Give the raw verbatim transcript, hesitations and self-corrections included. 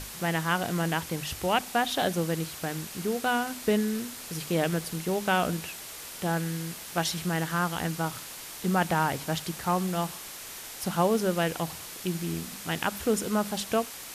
meine Haare immer nach dem Sport wasche, also wenn ich beim Yoga bin, also ich gehe ja immer zum Yoga und dann wasche ich meine Haare einfach immer da. Ich wasche die kaum noch zu Hause, weil auch irgendwie mein Abfluss immer verstopft.